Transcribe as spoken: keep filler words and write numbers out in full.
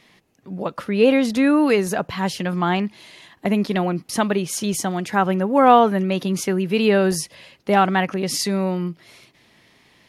what creators do is a passion of mine. I think, you know, when somebody sees someone traveling the world and making silly videos, they automatically assume